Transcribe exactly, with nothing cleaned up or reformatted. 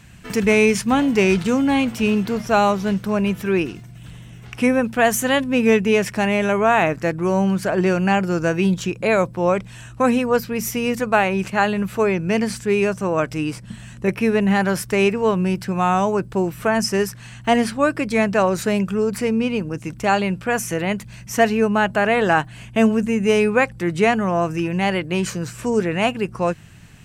Today is Monday, June nineteenth, two thousand twenty-three. Cuban President Miguel Díaz-Canel arrived at Rome's Leonardo da Vinci Airport, where he was received by Italian Foreign Ministry authorities. The Cuban head of state will meet tomorrow with Pope Francis, and his work agenda also includes a meeting with Italian President Sergio Mattarella and with the Director General of the United Nations Food and Agriculture,